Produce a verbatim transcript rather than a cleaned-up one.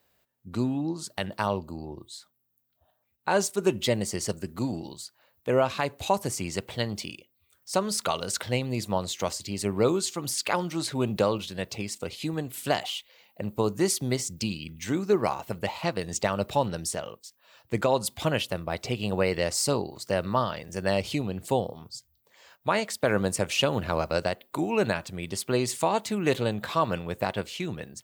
Ghouls and Al-Ghouls. As for the genesis of the ghouls, there are hypotheses aplenty. Some scholars claim these monstrosities arose from scoundrels who indulged in a taste for human flesh, and for this misdeed drew the wrath of the heavens down upon themselves. The gods punished them by taking away their souls, their minds, and their human forms. My experiments have shown, however, that ghoul anatomy displays far too little in common with that of humans,